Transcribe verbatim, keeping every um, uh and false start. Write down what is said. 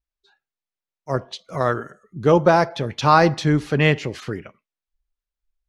are, are go back to, are tied to financial freedom.